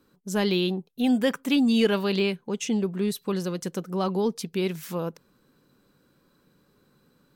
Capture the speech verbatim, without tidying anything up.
за лень, индоктринировали. Очень люблю использовать этот глагол теперь в